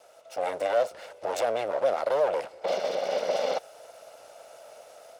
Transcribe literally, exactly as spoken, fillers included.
Su identidad, pues ya mismo, venga, redoble.